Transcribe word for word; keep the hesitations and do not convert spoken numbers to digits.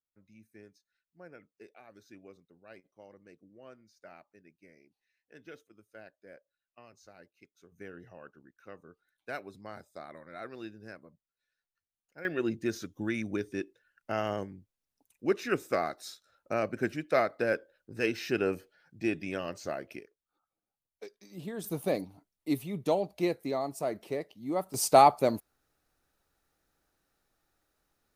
defense. Might not, it obviously wasn't the right call to make one stop in the game. And just for the fact that onside kicks are very hard to recover. That was my thought on it. I really didn't have a, I didn't really disagree with it. Um, what's your thoughts? Uh, because you thought that they should have did the onside kick. Here's the thing. If you don't get the onside kick, you have to stop them